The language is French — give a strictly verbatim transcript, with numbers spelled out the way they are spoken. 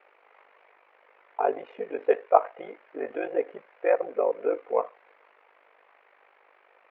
À l'issue de cette partie, les deux équipes perdent leurs deux points.